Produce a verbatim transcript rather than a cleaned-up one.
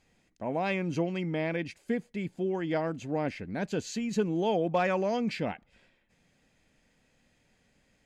The Lions only managed fifty-four yards rushing. That's a season low by a long shot.